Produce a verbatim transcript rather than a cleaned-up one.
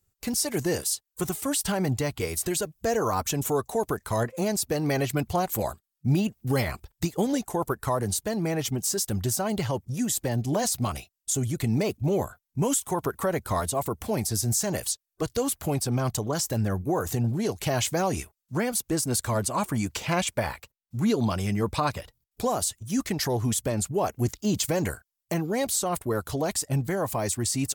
Consider this. For the first time in decades, there's a better option for a corporate card and spend management platform. Meet Ramp, the only corporate card and spend management system designed to help you spend less money so you can make more. Most corporate credit cards offer points as incentives, but those points amount to less than their worth in real cash value. Ramp's business cards offer you cash back, real money in your pocket. Plus, you control who spends what with each vendor. And Ramp software collects and verifies receipts